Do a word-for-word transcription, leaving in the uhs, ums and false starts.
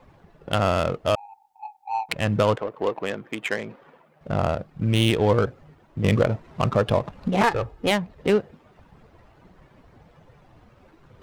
uh, uh, and Bellator Colloquium featuring uh, me or me and Greta on Card Talk. Yeah, so. yeah, do it.